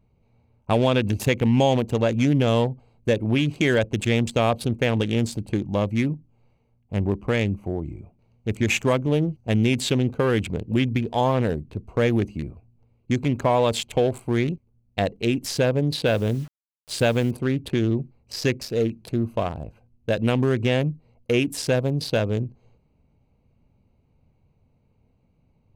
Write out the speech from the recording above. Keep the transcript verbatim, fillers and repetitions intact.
I wanted to take a moment to let you know that we here at the James Dobson Family Institute love you, and we're praying for you. If you're struggling and need some encouragement, we'd be honored to pray with you. You can call us toll-free at eight seven seven, seven three two, six eight two five. That number again, eight seven seven,